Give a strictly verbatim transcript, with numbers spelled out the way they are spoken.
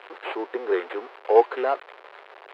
shooting റേഞ്ചും Okhla